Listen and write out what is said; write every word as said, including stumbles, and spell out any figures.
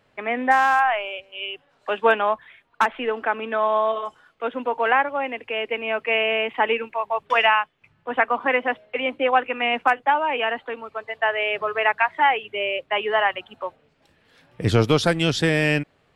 tremenda, eh, pues bueno, ha sido un camino pues un poco largo en el que he tenido que salir un poco fuera pues a coger esa experiencia igual que me faltaba y ahora estoy muy contenta de volver a casa y de, de ayudar al equipo. Esos dos años en